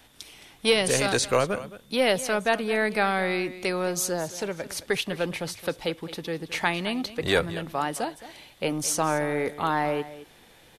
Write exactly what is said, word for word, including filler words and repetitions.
Yeah, Did so, he describe it? Yeah, so about a year ago there was a sort of expression of interest for people to do the training to become yep. an advisor, and so I